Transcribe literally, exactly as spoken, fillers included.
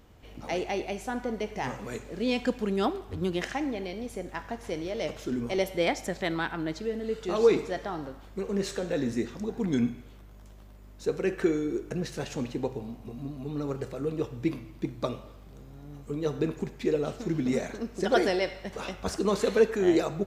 ay ay ay centaines d'hectares. Ah, oui. Rien que pour ñoom ñu ngi xañ ñeneen ñi seen àq ak seen yelleef. Absolument. L S D H certainement am na ci benn lecture. Ah, oui. Sur cet angle. Mais on est scandalisé xam nga pour ñun c'est vrai que administration bi ci boppam moom la war a defar loolu ñuy wax big big bang loolu ñuy wax benn coup de pied dans la fourmilière. c'est vrai parce que non c'est vrai que y a beaucoup